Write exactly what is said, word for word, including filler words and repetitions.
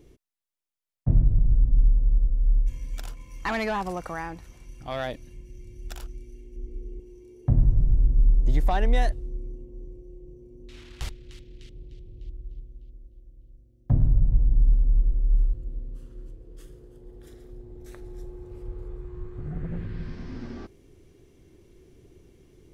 I'm gonna go have a look around. All right. Did you find him yet?